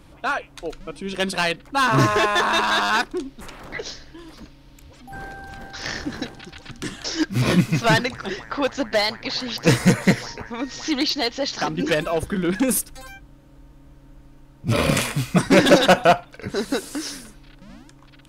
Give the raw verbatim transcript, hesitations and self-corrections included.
Nein! Oh, natürlich renn ich rein. Nein! Das war eine kurze Bandgeschichte. Wir haben uns ziemlich schnell zerstritten. Wir haben die Band aufgelöst.